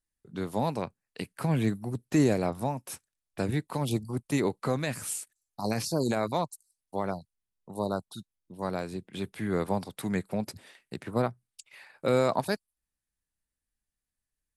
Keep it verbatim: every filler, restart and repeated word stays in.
de vendre. Et quand j'ai goûté à la vente, t'as vu, quand j'ai goûté au commerce, à l'achat et la vente, voilà, voilà, tout, voilà, j'ai, j'ai pu euh, vendre tous mes comptes. Et puis voilà. Euh, en fait,